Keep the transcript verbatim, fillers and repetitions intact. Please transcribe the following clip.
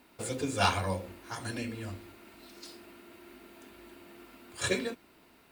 حضرت زهرا همه نمیان. خیلی